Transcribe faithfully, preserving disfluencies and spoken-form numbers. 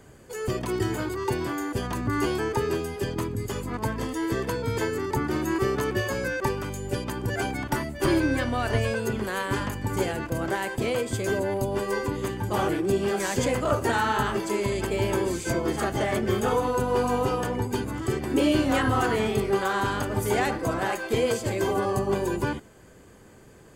Minha morena, até agora que chegou. Moreninha chegou tarde, que o show já terminou. Minha morena, você agora que chegou.